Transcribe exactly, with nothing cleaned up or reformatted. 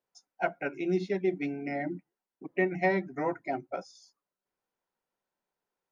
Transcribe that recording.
after initially being named Uitenhage Road Campus.